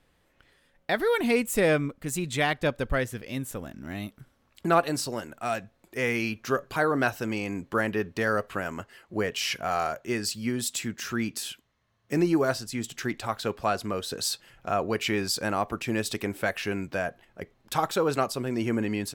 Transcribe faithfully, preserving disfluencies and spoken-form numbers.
Everyone hates him because he jacked up the price of insulin, right? Not insulin. Uh, a dr- pyrimethamine branded Daraprim, which uh, is used to treat... In the U S, it's used to treat toxoplasmosis, uh, which is an opportunistic infection that... like, toxo is not something the human immune